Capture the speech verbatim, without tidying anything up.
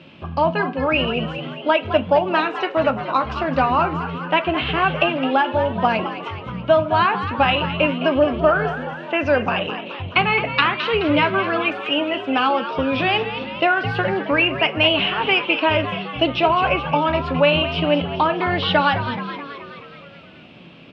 other breeds, like the Bull Mastiff or the Boxer dogs, that can have a level bite. The last bite is the reverse scissor bite. And I've actually never really seen this malocclusion. There are certain breeds that may have it because the jaw is on its way to an undershot